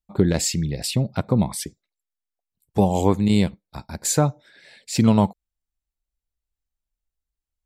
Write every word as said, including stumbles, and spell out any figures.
que l'assimilation a commencé. Pour en revenir à A X A, si l'on en